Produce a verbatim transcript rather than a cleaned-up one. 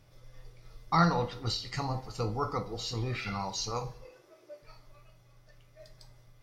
Arnold was to come up with a workable solution also.